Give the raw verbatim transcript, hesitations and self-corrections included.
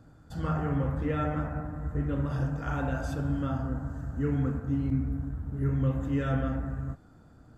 أسماء يوم القيامة، فإن الله تعالى سماه يوم الدين ويوم القيامة.